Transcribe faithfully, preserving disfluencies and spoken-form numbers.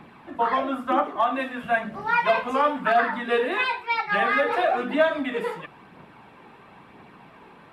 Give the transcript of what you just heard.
Babanızdan, annenizden yapılan vergileri devlete ödeyen birisiniz.